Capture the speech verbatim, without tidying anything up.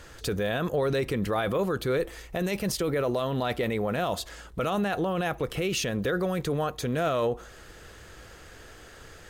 to them, or they can drive over to it and they can still get a loan like anyone else. But on that loan application, they're going to want to know